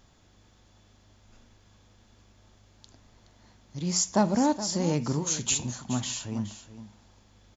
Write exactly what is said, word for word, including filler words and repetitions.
реставрация игрушечных машин